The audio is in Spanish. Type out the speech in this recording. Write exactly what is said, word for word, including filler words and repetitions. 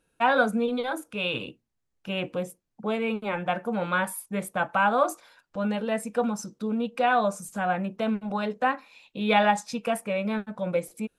a los niños que, que pues pueden andar como más destapados, ponerle así como su túnica o su sabanita envuelta y ya las chicas que vengan con vestido